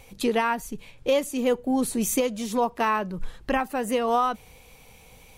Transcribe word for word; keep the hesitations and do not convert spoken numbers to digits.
tirasse esse recurso e ser deslocado para fazer obra.